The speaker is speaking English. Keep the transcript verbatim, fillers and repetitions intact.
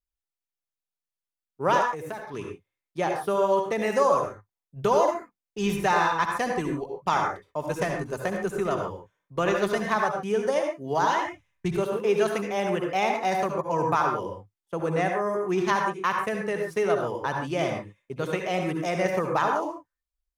Right, exactly. Yeah, so tenedor. Door is the accented part of the sentence, the sentence syllable. But it doesn't have a tilde. Why? Because it doesn't end with N, S, or, or vowel. So whenever we have the accented syllable at the end, it doesn't end with N, S, or vowel,